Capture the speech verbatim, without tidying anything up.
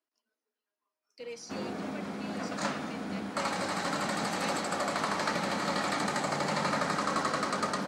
creció introvertida sexualmente activa.